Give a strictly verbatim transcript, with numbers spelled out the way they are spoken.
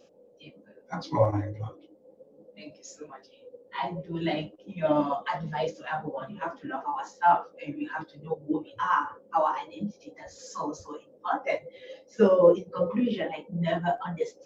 That's what I'm glad. Thank you so much. I do like your advice to everyone. You have to love ourselves and we have to know who we are. Our identity is so, so important. So in conclusion, like never underestimate